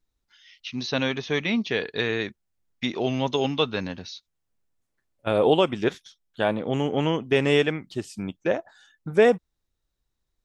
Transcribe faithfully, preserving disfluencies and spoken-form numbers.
Şimdi sen öyle söyleyince e, bir onunla da onu da deneriz. Ee, olabilir. Yani onu onu deneyelim kesinlikle. Ve